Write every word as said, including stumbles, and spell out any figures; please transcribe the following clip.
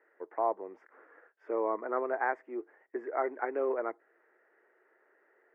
or problems. So, um, and I want to ask you, is I, I know, and I